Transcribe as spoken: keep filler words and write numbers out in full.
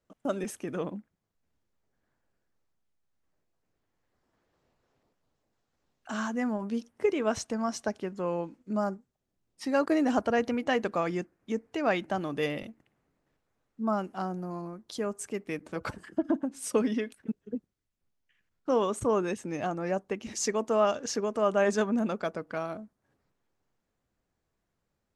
なんですけど、ああ、でもびっくりはしてましたけど、まあ、違う国で働いてみたいとかは言、言ってはいたので、まあ、あの、気をつけてとかそういう感じで、そう、そうですね。あの、やってき、仕事は、仕事は大丈夫なのかとか、